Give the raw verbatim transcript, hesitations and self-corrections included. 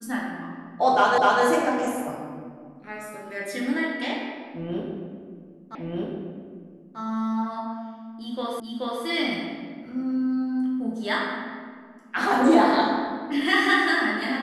생각해봐. 어, 나는, 나는 생각했어. 알았어. 그럼 내가 질문할게. 응? 응? 어, 이것, 이것은, 음, 고기야? 아니야. 아니야.